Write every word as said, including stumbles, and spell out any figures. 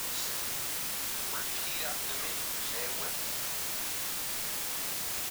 Repeat after me. Say it with me.